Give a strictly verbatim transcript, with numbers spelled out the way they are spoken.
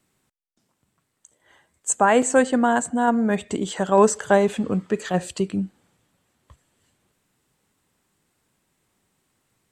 Zwei solche Maßnahmen möchte ich herausgreifen und bekräftigen.